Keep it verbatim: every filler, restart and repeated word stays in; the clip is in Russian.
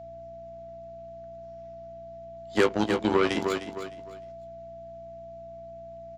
Я буду говорить.